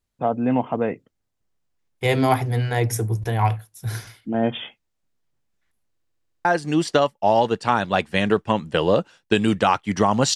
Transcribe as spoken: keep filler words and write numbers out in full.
تعادلين وحبايب. يا اما واحد مننا يكسب والتاني يعيط. ماشي. Has new stuff all the time, like Vanderpump Villa, the new docudrama